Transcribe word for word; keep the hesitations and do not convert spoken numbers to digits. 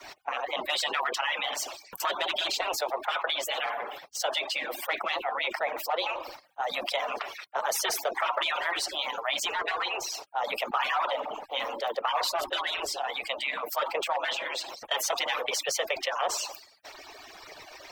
uh, envisioned over time is flood mitigation. So for properties that are subject to frequent or recurring flooding, uh, you can uh, assist the property owners in raising their buildings. Uh, you can buy out and, and uh, demolish those buildings. Uh, you can do flood control measures. That's something that would be specific to us.